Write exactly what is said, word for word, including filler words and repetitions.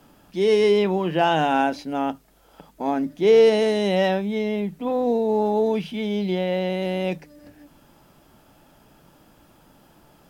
que ужасно, он кевит тушилек.